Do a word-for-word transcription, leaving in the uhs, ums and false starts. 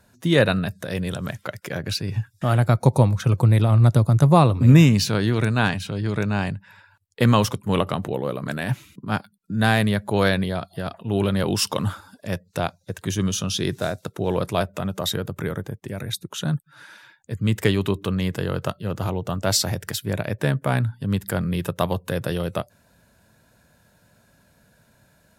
tiedän, että ei niillä mene kaikki aika siihen. No ainakaan kokoomuksella, kun niillä on NATO-kanta valmiina. Niin, se on juuri näin, se on juuri näin. En mä usko, että muillakaan puolueilla menee. Mä näen ja koen ja, ja luulen ja uskon, että, että kysymys on siitä, että puolueet laittaa nyt asioita prioriteettijärjestykseen. Että mitkä jutut on niitä, joita, joita halutaan tässä hetkessä viedä eteenpäin ja mitkä on niitä tavoitteita, joita